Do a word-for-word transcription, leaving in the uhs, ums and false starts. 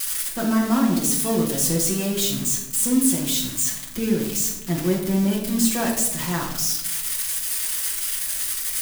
But my mind is full of associations, sensations, theories, and with them it constructs the house.